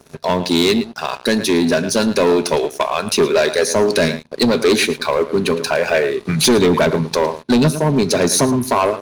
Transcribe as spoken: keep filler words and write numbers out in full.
案件嚇，跟住引申到逃犯條例嘅修訂，因為俾全球嘅觀眾睇係唔需要了解咁多。另一方面就係深化啦，